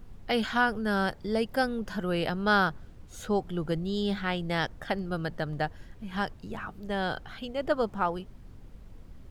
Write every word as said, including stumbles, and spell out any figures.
ꯑꯩꯍꯥꯛꯅ ꯂꯩꯀꯪ ꯊꯔꯣꯏ ꯑꯃ ꯁꯣꯛꯂꯨꯒꯅꯤ ꯍꯥꯏꯅ ꯈꯟꯕ ꯃꯇꯝꯗ ꯑꯩꯍꯥꯛ ꯌꯥꯝꯅ ꯍꯩꯅꯗꯕ ꯐꯥꯎꯢ ꯫